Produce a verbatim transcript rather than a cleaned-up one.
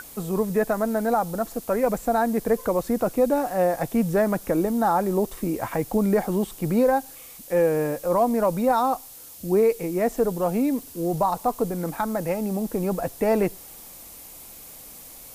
الظروف دي اتمنى نلعب بنفس الطريقه، بس انا عندي تركه بسيطه كده. اكيد زي ما اتكلمنا علي لطفي هيكون ليه حظوظ كبيره، رامي ربيعه وياسر ابراهيم، وبعتقد ان محمد هاني ممكن يبقى الثالث